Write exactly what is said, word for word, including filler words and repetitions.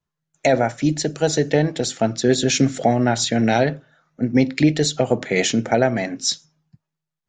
Er war Vizepräsident des französischen Front National und Mitglied des Europäischen Parlaments.